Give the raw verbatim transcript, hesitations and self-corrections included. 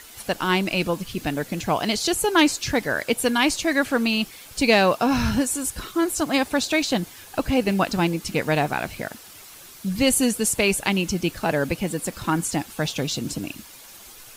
that I'm able to keep under control. And it's just a nice trigger. It's a nice trigger for me to go, oh, this is constantly a frustration. Okay, then what do I need to get rid of out of here? This is the space I need to declutter because it's a constant frustration to me.